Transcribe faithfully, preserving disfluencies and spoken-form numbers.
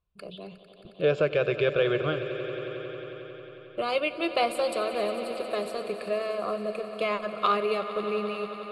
कर रहा है। ऐसा क्या दिख गया प्राइवेट में? प्राइवेट में पैसा जा रहा है, मुझे तो पैसा दिख रहा है, और मतलब कैब आ रही है आपको लेने।